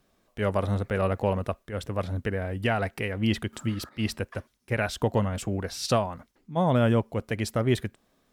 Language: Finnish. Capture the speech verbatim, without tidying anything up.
tappio varsinaisen peliajan kolme tappioista varsinaisen peliajan jälkeen ja viisikymmentäviisi pistettä keräsi kokonaisuudessaan. Maaleja joukkue teki sata viisikymmentä